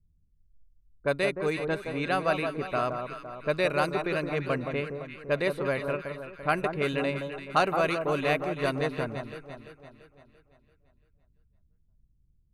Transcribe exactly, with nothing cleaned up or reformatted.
ਕਦੇ ਕੋਈ ਤਸਵੀਰਾਂ ਵਾਲੀ ਕਿਤਾਬ, ਕਦੇ ਰੰਗ-ਬਿਰੰਗੇ ਬੰਟੇ, ਕਦੇ ਸਵੈਟਰ, ਖੰਡ-ਖੇਲਣੇ, ਹਰ ਵਾਰੀ ਉਹ ਲੈ ਕੇ ਜਾਂਦੇ ਸਨ.